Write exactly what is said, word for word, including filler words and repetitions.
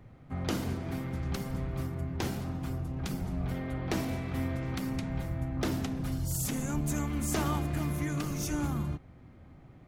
Symptoms of confusion.